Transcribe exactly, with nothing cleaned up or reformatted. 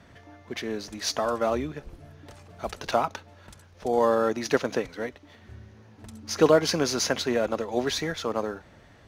which is the star value up at the top for these different things, right? Skilled Artisan is essentially another overseer, so another